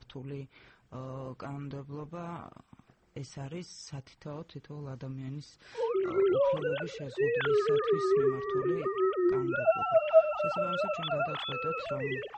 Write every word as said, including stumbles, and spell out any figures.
ქართული კანონმდებლობა ეს არის სათითაო თითოეულ ადამიანის უფლებების შეზღუდვისათვის მიმართული კანონმდებლობა. შესაბამისად, ჩვენ გადავწყვეტოთ, რომ